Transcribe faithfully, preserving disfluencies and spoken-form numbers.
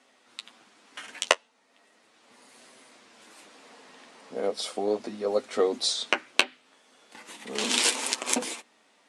Now it's full of the electrodes.